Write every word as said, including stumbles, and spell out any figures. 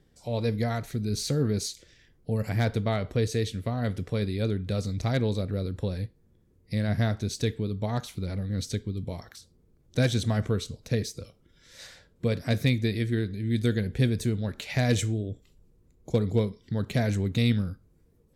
all they've got for this service, or I have to buy a PlayStation five to play the other dozen titles I'd rather play, and I have to stick with a box for that, I'm going to stick with a box. That's just my personal taste, though. But I think that if you're, if they're going to pivot to a more casual, quote unquote, more casual gamer,